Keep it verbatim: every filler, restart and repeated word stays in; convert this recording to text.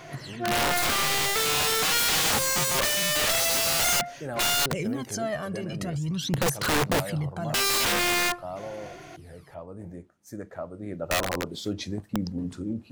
Erinnert sei an den italienischen Gastronomen Filippo. sida kaabadihii dhaqaalaha la dhiso jidadkii buuntooyinkii